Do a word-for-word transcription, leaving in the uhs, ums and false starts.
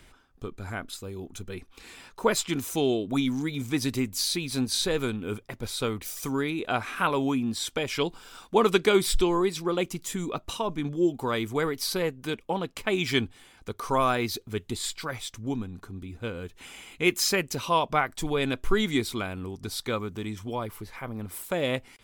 but perhaps they ought to be. Question four. We revisited season seven of episode three, a Halloween special. One of the ghost stories related to a pub in Wargrave where it's said that on occasion the cries of a distressed woman can be heard. It's said to hark back to when a previous landlord discovered that his wife was having an affair